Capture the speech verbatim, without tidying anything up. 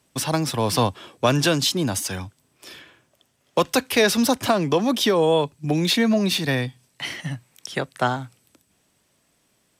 사랑스러워서 완전 신이 났어요. 어떡해, 솜사탕 너무 귀여워. 몽실몽실해. 귀엽다.